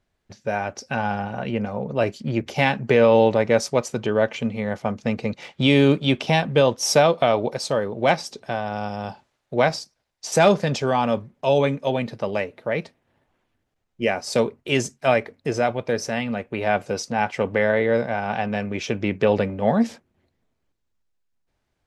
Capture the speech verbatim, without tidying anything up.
that uh you know like you can't build, I guess, what's the direction here if I'm thinking you you can't build south uh w- sorry west uh west south in Toronto owing owing to the lake, right? Yeah, so is like is that what they're saying, like we have this natural barrier uh, and then we should be building north?